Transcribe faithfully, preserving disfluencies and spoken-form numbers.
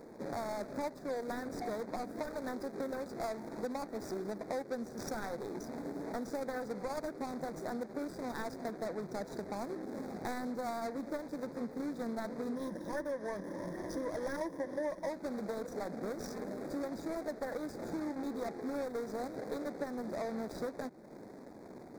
uh, cultural landscape are fundamental pillars of democracies, of open societies. And so there's a broader context and the personal aspect that we touched upon. And uh, we came to the conclusion that we need harder work to allow for more open debates like this, to ensure that there is true media pluralism, independent ownership, and